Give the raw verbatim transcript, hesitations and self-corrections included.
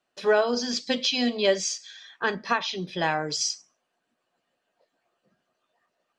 with roses, petunias and passion flowers.